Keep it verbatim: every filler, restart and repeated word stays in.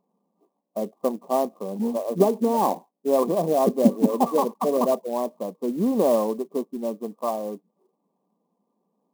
at some conference. Right now. Yeah, yeah, yeah, I bet. Yeah, I'm going to pull it up and watch that. So you know that Christy Nugent fired